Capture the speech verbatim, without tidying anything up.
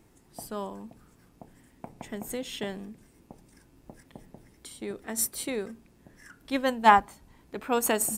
So transition to S two, given that the process